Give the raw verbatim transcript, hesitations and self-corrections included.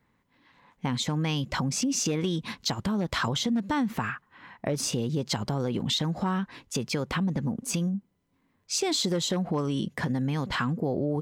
两兄妹同心协力，找到了逃生的办法，而且也找到了永生花，解救他们的母亲。现实的生活里可能没有糖果屋